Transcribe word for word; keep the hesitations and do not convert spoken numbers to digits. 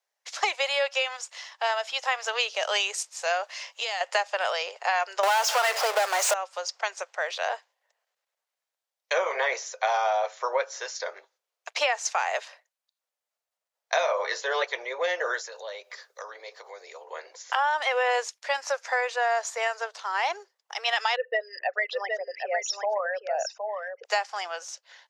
play video games um, a few times a week at least, so yeah, definitely. Um, the last one I played by myself was Prince of Persia. Oh, nice. Uh, for what system? P S five. Oh, is there like a new one, or is it like a remake of one of the old ones? Um, it was Prince of Persia: Sands of Time. I mean, it might have been originally for the P S four, but it definitely was